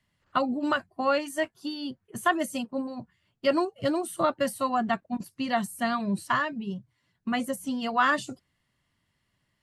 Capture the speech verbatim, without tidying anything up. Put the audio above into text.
alguma coisa que, sabe assim, como eu não, eu não sou a pessoa da conspiração, sabe? Mas assim, eu acho